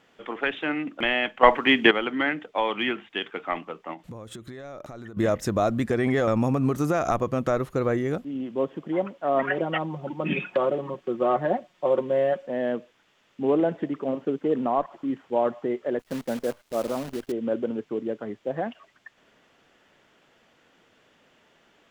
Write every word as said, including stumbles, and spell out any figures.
Profession मैं property development और real estate का काम करता हूँ। बहुत शुक्रिया खालिद, अभी आपसे बात भी करेंगे। मोहम्मद मुर्तज़ा, आप अपना तारुफ करवाइएगा। जी बहुत शुक्रिया। आ, मेरा नाम मोहम्मद मुख्तार मुर्तज़ा है और मैं मोरलैंड सिटी काउंसिल के नॉर्थ ईस्ट वार्ड से इलेक्शन कंटेस्ट कर रहा हूँ, जो कि मेलबर्न विक्टोरिया का हिस्सा है।